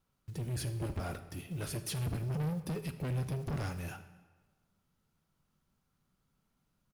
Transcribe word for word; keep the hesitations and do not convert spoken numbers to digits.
Diviso in due parti, la sezione permanente e quella temporanea.